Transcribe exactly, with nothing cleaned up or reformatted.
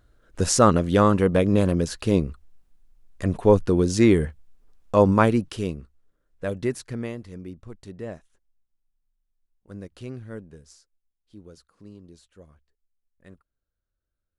the son of yonder magnanimous king. And quoth the Wazir, O mighty king, thou didst command him be put to death. When the king heard this, he was clean distraught, and